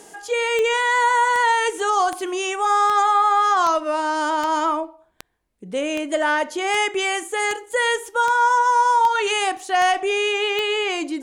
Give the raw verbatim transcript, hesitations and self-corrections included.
Ce Iisus miłował, gdy dla Ciebie serce swoje przebić